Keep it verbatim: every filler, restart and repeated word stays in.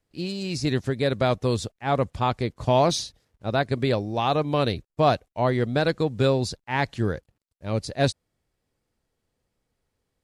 Easy to forget about those out-of-pocket costs. Now, that can be a lot of money, but are your medical bills accurate? Now, it's estimated